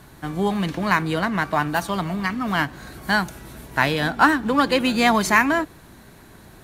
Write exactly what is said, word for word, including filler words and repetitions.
Vuông mình cũng làm nhiều lắm mà toàn đa số là móng ngắn không à. Thấy không? Tại à, đúng là cái video hồi sáng đó